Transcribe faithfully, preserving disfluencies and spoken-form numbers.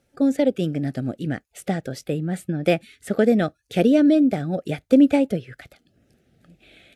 コンサルティングなども今スタートしていますので、そこでのキャリア面談をやってみたいという方、